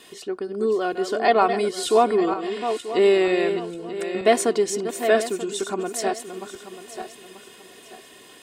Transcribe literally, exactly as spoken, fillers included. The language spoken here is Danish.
slukket ned, og det så allermest sort ud. Øh, hvad så det sådan første, du så kommer til at